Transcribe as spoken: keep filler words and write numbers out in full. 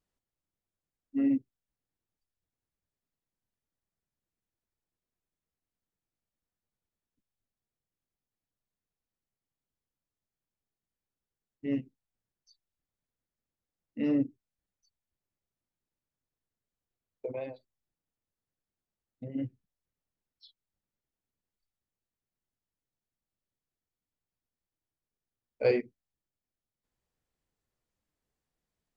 مم. مم. مم. تمام. مم. ايوه.